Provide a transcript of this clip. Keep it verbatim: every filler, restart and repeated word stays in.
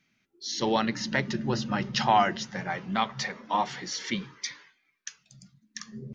So unexpected was my charge that I knocked him off his feet.